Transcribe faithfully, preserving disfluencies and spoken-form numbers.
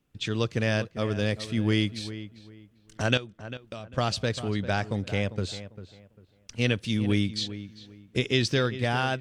that you're looking at over the next few weeks? I know, I know uh, prospects will be back on campus in a few weeks. Is there a guy